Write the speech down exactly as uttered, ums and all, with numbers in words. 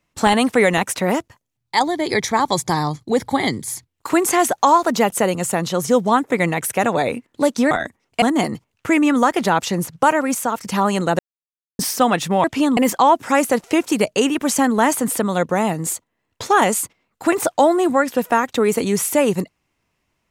Planning for your next trip? Elevate your travel style with Quince. Quince has all the jet-setting essentials you'll want for your next getaway, like your linen, premium luggage options, buttery soft Italian leather, so much more. And is all priced at fifty to eighty percent less than similar brands. Plus, Quince only works with factories that use safe and